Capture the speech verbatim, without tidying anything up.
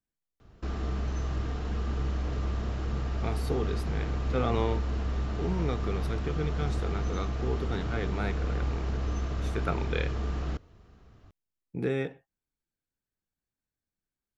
あ、そうですね。ただあの音楽の作曲に関してはなんか学校とかに入る前からやってしてたので、で、